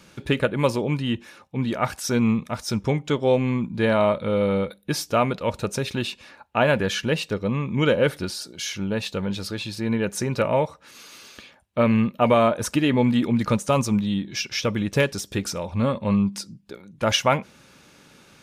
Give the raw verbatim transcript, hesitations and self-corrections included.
Pick hat immer so um die um die achtzehn Punkte rum. Der äh, ist damit auch tatsächlich einer der schlechteren. Nur der elfte ist schlechter, wenn ich das richtig sehe. Nee, der zehnte auch. Ähm, aber es geht eben um die um die Konstanz, um die Stabilität des Picks auch, ne? Und da schwankt